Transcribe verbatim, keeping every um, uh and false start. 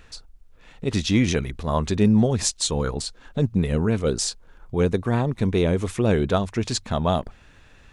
It is usually planted in moist soils and near rivers, where the ground can be overflowed after it has come up.